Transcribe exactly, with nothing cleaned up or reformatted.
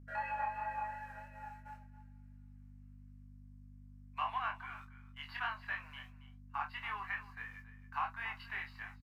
まもなくいちばん線にはちりょう編成各駅停車